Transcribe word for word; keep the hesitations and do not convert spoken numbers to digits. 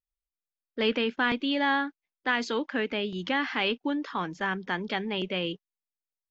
你哋快啲啦!大嫂佢哋而家喺觀塘站等緊你哋